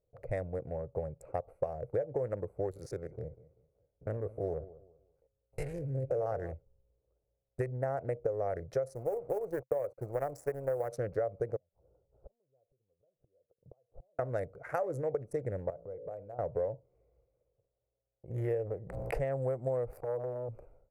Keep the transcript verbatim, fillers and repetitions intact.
Cam Whitmore going top five. We have him going number four specifically. Number four. Didn't make the lottery. Did not make the lottery. Justin, what, what was your thoughts? Because when I'm sitting there watching the draft, I'm thinking, I'm like, how is nobody taking him by, right by now, bro? Yeah, but Cam Whitmore followed